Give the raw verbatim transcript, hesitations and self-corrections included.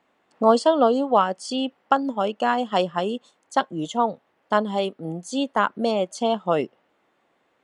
外甥女話知濱海街係喺鰂魚涌，但係唔知搭咩車去